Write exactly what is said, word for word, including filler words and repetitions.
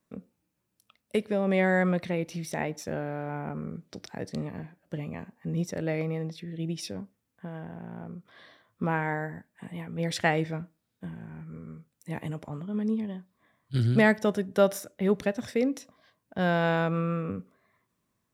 Ik wil meer mijn creativiteit uh, tot uiting uh, brengen. En niet alleen in het juridische, uh, maar uh, ja, meer schrijven. Uh, ja, en op andere manieren. Mm-hmm. Ik merk dat ik dat heel prettig vind. Um,